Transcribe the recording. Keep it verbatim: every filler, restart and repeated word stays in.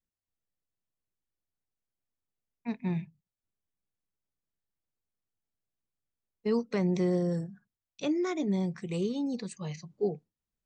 응응. 외국 밴드 옛날에는 그 레이니도 좋아했었고